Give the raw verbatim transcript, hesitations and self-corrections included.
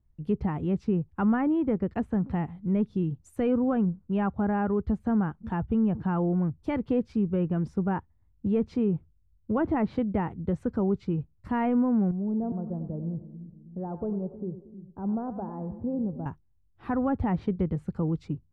Gita ya ce, amma ni daga ƙasanka nake sai ruwan ya kwararo ta sama kafin ya kawo min. Kyarkeci bai gamsu ba, ya ce, wata shida da suka wuce ka yi min mummunan maganganu. Ragon ya ce, amma ba a haife ni ba har wata shida da suka wuce.